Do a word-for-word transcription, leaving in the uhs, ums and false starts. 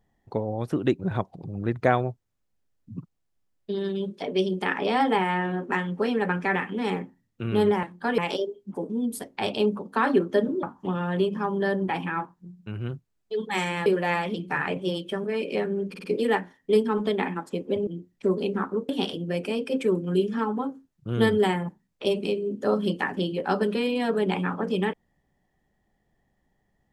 có dự định là học lên cao không? Ừ, tại vì hiện tại á, là bằng của em là bằng cao đẳng nè, nên Ừ. là có là em cũng sẽ- em cũng có dự tính học ờ, liên thông lên đại học. Ừ hứ. Nhưng mà điều là hiện tại thì trong cái em, kiểu như là liên thông trên đại học thì bên trường em học lúc cái hạn về cái cái trường liên thông á, nên Ừ. là em em tôi hiện tại thì ở bên cái bên đại học đó thì nó